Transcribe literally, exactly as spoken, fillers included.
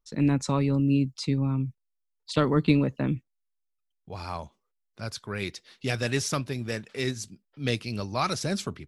and that's all you'll need to um, start working with them. Wow. That's great. Yeah, that is something that is making a lot of sense for people.